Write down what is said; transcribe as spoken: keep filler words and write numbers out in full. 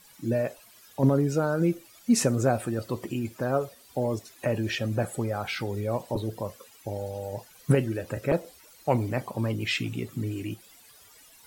leanalizálni, hiszen az elfogyasztott étel az erősen befolyásolja azokat a vegyületeket, aminek a mennyiségét méri.